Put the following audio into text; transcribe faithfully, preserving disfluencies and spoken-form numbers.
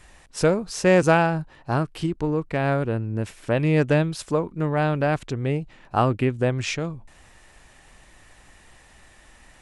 So, says I, I'll keep a lookout, and if any of them's floating around after me, I'll give them a show.